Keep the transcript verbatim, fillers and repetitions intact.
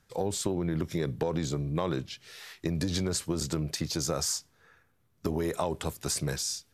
Also, when you're looking at bodies of knowledge, indigenous wisdom teaches us the way out of this mess.